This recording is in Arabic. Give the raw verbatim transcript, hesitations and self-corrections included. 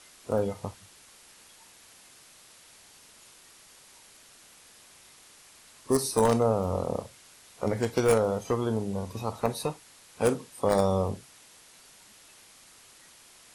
ايوه فاهم. بص هو انا انا كده كده شغلي من تسعة لخمسة. حلو. ف